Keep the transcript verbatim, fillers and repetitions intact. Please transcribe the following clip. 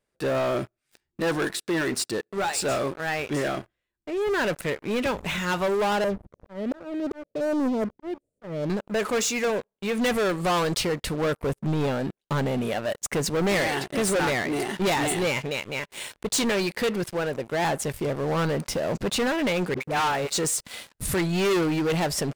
uh, never experienced it. Right. So, right. Yeah. You're not a, you don't have a lot of fun. You have good fun. But of course you don't, you've never volunteered to work with me on, on any of it because we're married. Because yeah, we're married. Nah, yeah, nah, nah, nah. But you know, you could with one of the grads if you ever wanted to. But you're not an angry guy. It's just for you, you would have some